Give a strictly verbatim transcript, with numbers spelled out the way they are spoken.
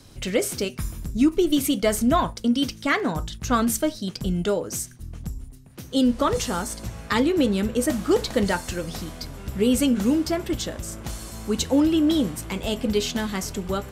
Characteristic, U P V C does not, indeed cannot, transfer heat indoors. In contrast, aluminium is a good conductor of heat, raising room temperatures, which only means an air conditioner has to work